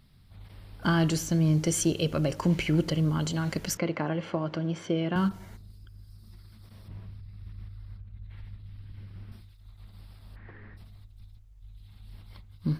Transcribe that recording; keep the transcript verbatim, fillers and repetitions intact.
Ah, giustamente, sì. E vabbè, il computer immagino anche per scaricare le foto ogni sera. Mm.